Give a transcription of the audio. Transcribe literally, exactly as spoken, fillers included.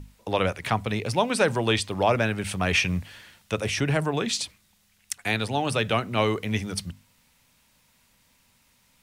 a lot about the company. As long as they've released the right amount of information that they should have released, and as long as they don't know anything that's